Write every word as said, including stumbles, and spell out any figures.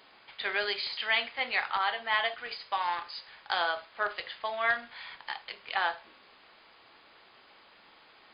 to really strengthen your automatic response of perfect form, uh, uh,